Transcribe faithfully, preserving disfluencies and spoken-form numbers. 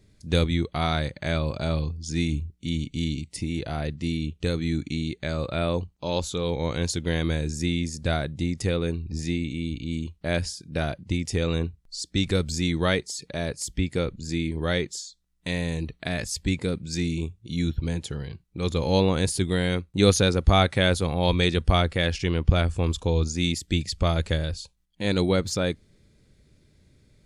W I L L Z E E T I D W E L L. Also on Instagram at z's dot detailing, Z E E S dot detailing. Speak Up Z Writes at Speak Up Z Writes, and at Speak Up Z Youth Mentoring. Those are all on Instagram. He also has a podcast on all major podcast streaming platforms called Z Speaks Podcast, and a website